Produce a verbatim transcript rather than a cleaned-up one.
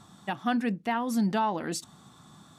one hundred thousand dollars